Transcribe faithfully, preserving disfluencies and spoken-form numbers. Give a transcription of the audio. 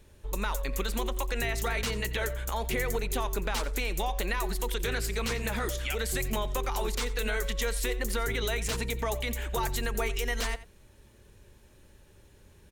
him out and put his motherfucking ass right in the dirt. I don't care what he talking about. If he ain't walking out, his folks are gonna see him in the hearse. With a sick motherfucker, always get the nerve to just sit and observe your legs as they get broken, watching and waiting and laughing.